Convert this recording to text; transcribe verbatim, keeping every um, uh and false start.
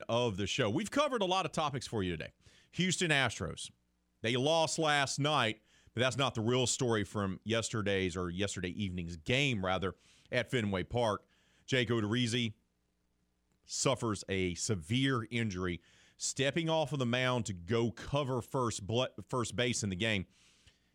of the show. We've covered a lot of topics for you today. Houston Astros. They lost last night, but that's not the real story from yesterday's or yesterday evening's game, rather, at Fenway Park. Jake Odorizzi suffers a severe injury, stepping off of the mound to go cover first first base in the game.